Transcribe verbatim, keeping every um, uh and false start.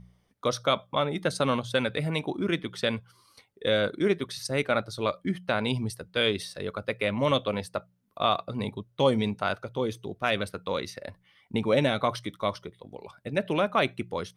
Koska mä oon itse sanonut sen, että eihän niinku yrityksen, ö, yrityksessä ei kannattaisi olla yhtään ihmistä töissä, joka tekee monotonista a, niinku toimintaa, jotka toistuu päivästä toiseen, niin kuin enää kaksikymmentä-kaksikymmentäluvulla. Et ne tulee kaikki pois.